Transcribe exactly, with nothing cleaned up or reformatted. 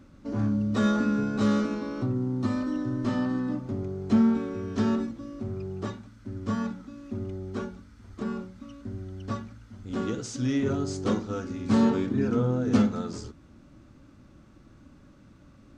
Если я стал ходить, выбирая нас